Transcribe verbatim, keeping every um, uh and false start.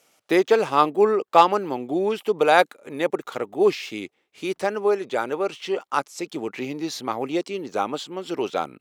تیچل، ہانگُل، common mongoose تہٕ black naped خرگوش ہِوۍ ہیٚتھن وٲلۍ جانور چھِ اتھ سیٚکہِ وٕڈرِ ہِنٛدِس ماحولیٲتی نِظامس منٛز روزان۔